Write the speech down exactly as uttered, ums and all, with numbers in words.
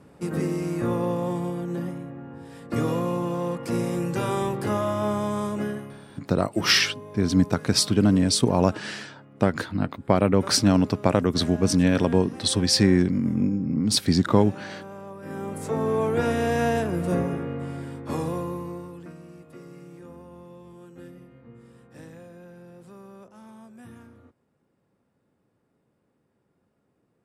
Be your name, your kingdom come. Teda už tie zimy také studené nie sú, ale tak nejako paradoxne, ono to paradox vôbec nie, lebo to súvisí s fyzikou.